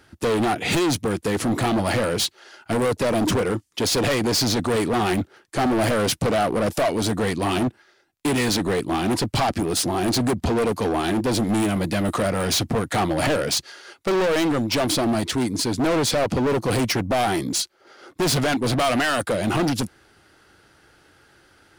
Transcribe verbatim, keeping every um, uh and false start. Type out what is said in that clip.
not his birthday, from Kamala Harris. I wrote that on Twitter. Just said, hey, this is a great line. Kamala Harris put out what I thought was a great line. It is a great line. It's a populist line. It's a good political line. It doesn't mean I'm a Democrat or I support Kamala Harris. But Laura Ingraham jumps on my tweet and says, notice how political hatred binds. This event was about America and hundreds of